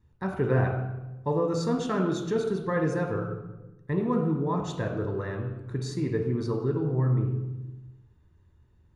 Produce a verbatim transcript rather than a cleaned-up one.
After that, although the sunshine was just as bright as ever, anyone who watched that little lamb could see that he was a little more meek.